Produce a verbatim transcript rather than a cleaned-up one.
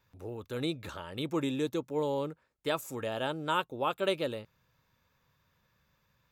भोंवतणी घाणी पडिल्ल्यो त्यो पळोवन त्या फुडाऱ्यान नाक वांकडें केलें.